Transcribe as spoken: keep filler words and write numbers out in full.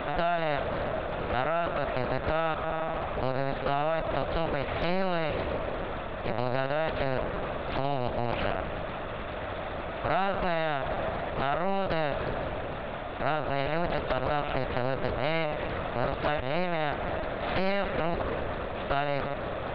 Далее, работайте так, удовлетворять особой силой и благодати Слова Божия. Разные народы, разные люди, собравшиеся в этот день, в Иерусалиме, все вдруг стали